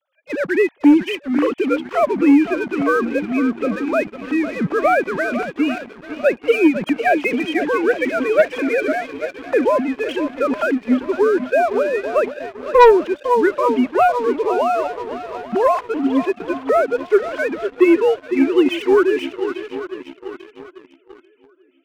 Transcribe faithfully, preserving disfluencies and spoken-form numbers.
Most of us probably use it as a verb that means something like to improvise around a theme. Like Steve, yeah, Steve is super riffing on the election the other day. And while musicians sometimes use the words that way, like, oh, just riff on the for a little while, more often we use it to describe a certain kind of stable, usually shortish, shortish, shortish.